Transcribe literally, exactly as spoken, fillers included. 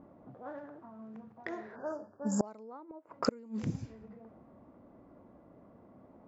Варламов Крым.